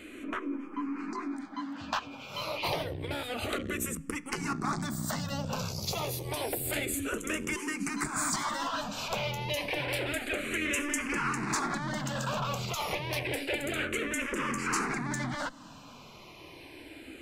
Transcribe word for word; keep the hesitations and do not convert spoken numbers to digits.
Bitches beat me up, I'm defeated. Trust my face, make a nigga conceited. Nigga, undefeated, nigga. I'm sorry, niggas, they like me, nigga.